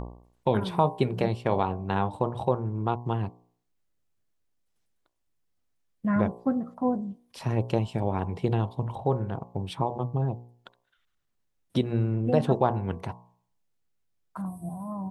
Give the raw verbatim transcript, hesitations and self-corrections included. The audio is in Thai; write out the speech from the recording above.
ผมชอบกินแกงเขียวหวานน้ำข้นๆมากๆแบบน้ำข้นใช่แกงเขียวหวานที่น้ำข้นๆอ่ะผมชอบมากๆกินๆกินกับได้ทุกวันเหมือนกันอ๋อ